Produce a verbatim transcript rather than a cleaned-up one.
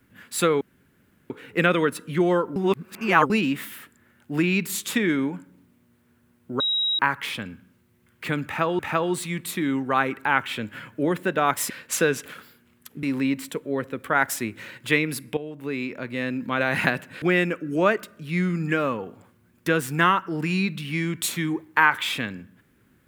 So, in other words, your belief leads to right action, compels you to right action. Orthodoxy says leads to orthopraxy. James boldly, again, might I add, when what you know does not lead you to action,